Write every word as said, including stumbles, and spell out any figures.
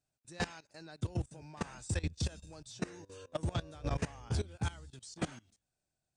down and I go for mine. Say check one, two, I run down the line to the average of C.